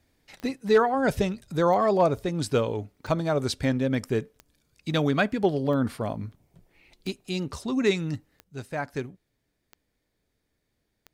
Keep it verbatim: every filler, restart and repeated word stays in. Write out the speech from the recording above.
There are a thing. There are a lot of things, though, coming out of this pandemic that, you know, we might be able to learn from, I- including the fact that